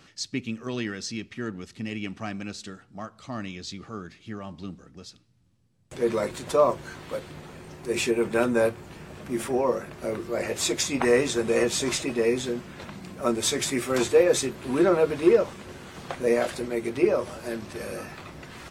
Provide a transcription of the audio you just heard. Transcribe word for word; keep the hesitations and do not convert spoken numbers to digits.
speaking earlier as he appeared with Canadian Prime Minister Mark Carney, as you heard here on Bloomberg. Listen. They'd like to talk, but they should have done that before. I, I had sixty days, and they had sixty days, and on the sixty-first day I said, we don't have a deal. They have to make a deal. And uh,